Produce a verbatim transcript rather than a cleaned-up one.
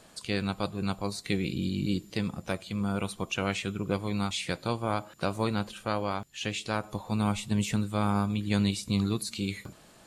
napadły na Polskę i tym atakiem rozpoczęła się druga wojna światowa. Ta wojna trwała sześć lat, pochłonęła siedemdziesiąt dwa miliony istnień ludzkich.